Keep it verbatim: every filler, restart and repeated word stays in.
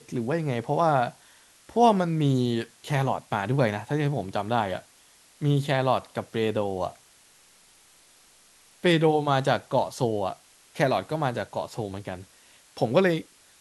หรือว่ายังไง เพราะว่า เพราะว่ามันมีแครอทมาด้วยนะ ถ้าที่ผมจำได้อะมีแครอทกับเปโดรอะเปโดรมาจากเกาะโซอะแครอทก็มาจากเกาะโซเหมือนกัน ผมก็เลย